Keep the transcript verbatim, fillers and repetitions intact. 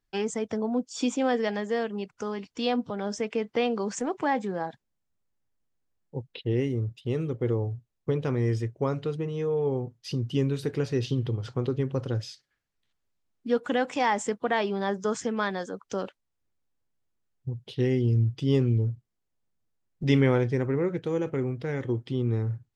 esa y tengo muchísimas ganas de dormir todo el tiempo, no sé qué tengo. ¿Usted me puede ayudar? Ok, entiendo, pero cuéntame, ¿desde cuánto has venido sintiendo esta clase de síntomas? ¿Cuánto tiempo atrás? Yo creo que hace por ahí unas dos semanas, doctor. Ok, entiendo. Dime, Valentina, primero que todo la pregunta de rutina.